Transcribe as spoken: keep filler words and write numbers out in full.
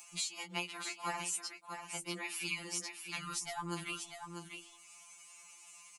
She had made her request, had been refused, and was now moving.